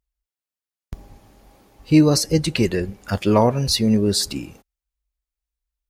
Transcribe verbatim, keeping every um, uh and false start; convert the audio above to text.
He was educated at Lawrence University.